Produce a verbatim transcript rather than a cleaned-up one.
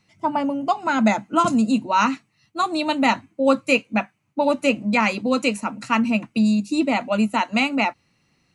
ทำไมมึงต้องมาแบบรอบนี้อีกวะ รอบนี้มันแบบโปรเจกต์แบบโปรเจกต์ใหญ่โปรเจกต์สำคัญแห่งปีที่แบบบริษัทแม่งแบบ